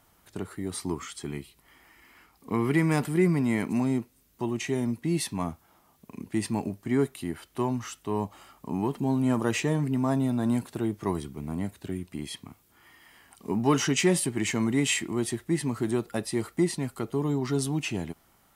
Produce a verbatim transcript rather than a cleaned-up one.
некоторых ее слушателей. Время от времени мы получаем письма, письма-упреки в том, что вот, мол, не обращаем внимания на некоторые просьбы, на некоторые письма. Большей частью, причем речь в этих письмах идет о тех песнях, которые уже звучали.